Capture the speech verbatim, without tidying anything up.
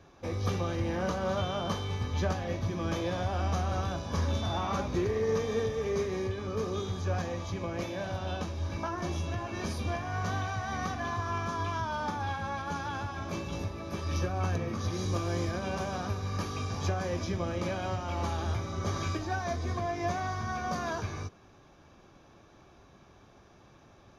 De manhã, já é de manhã. Adeus, já é de manhã. A estrada espera. Já é de manhã, já é de manhã, já é de manhã.